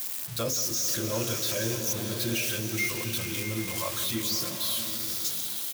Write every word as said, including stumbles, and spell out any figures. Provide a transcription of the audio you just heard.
Das ist genau der Teil, wo mittelständische Unternehmen noch aktiv sind.